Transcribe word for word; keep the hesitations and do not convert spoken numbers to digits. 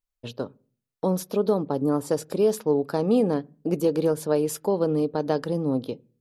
Он с трудом поднялся с кресла у камина, где грел свои скованные подагрой ноги.